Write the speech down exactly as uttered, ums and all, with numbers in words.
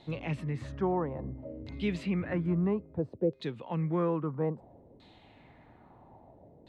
as an historian gives him a unique perspective on world events.